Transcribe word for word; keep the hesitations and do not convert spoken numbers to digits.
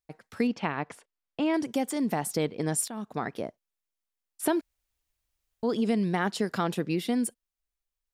pre-tax and gets invested in the stock market. Some will even match your contributions